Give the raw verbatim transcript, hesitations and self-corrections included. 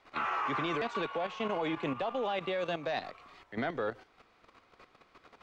You can either answer the question or you can double I dare them back. Remember,